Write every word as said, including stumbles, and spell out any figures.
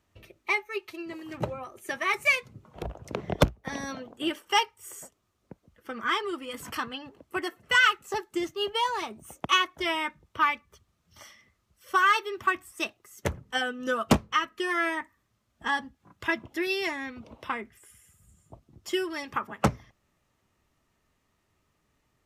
every kingdom in the world. So that's it. Um, the effects from iMovie is coming for the facts of Disney villains after part five and part six. Um, no, after um part three and part two and part one.